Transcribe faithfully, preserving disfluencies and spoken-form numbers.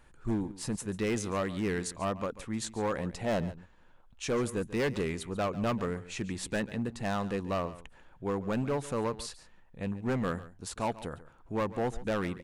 who, since the days of our years are but threescore and ten, chose that their days without number should be spent in the town they loved, were Wendell Phillips and Rimmer the sculptor, who are both buried